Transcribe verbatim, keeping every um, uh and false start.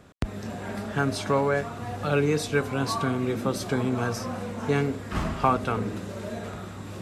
Hans Rove, earliest reference to him refers to him as young Haughton.